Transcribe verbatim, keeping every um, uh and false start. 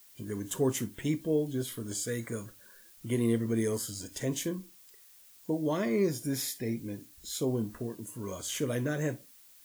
They would torture people just for the sake of getting everybody else's attention. But why is this statement so important for us? Should I not have